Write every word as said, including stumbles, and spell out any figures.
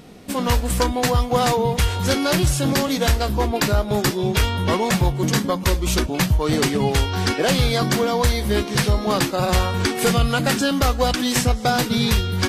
Muno gufamu wangwawo zanalise muliranga ko mugamungu balumbo kutuba ko Bishop Mpoyoyo era ye yakula wiveti zo mwaka feba nakatemba gwa pisa badi